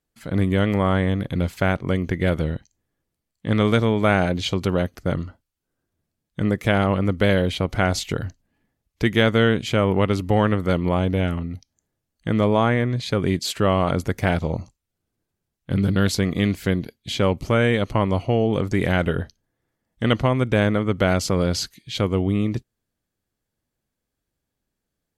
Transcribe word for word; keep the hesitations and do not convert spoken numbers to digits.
and a young lion and a fatling together, and a little lad shall direct them. And the cow and the bear shall pasture, together shall what is born of them lie down, and the lion shall eat straw as the cattle. And the nursing infant shall play upon the hole of the adder, and upon the den of the basilisk shall the weaned